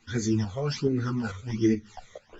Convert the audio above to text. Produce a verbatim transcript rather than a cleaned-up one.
هزینه هاشون هم مقدار